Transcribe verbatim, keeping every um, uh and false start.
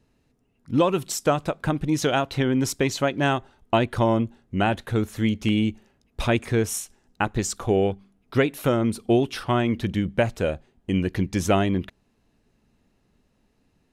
A lot of startup companies are out here in the space right now. Icon, Madco three D, Picus, Apis Core. Great firms all trying to do better in the design and